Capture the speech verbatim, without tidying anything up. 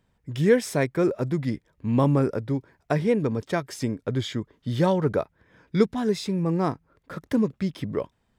Gear cycle ꯑꯗꯨꯒꯤ ꯃꯃꯜ ꯑꯗꯨ ꯑꯍꯦꯟꯕ ꯃꯆꯥꯛꯁꯤꯡ ꯑꯗꯨꯁꯨ ꯌꯥꯎꯔꯒ ꯂꯨꯄꯥ ꯂꯤꯁꯤꯡ ꯃꯉꯥ ꯈꯛꯇꯃꯛ ꯄꯤꯈꯤꯕ꯭ꯔꯣ?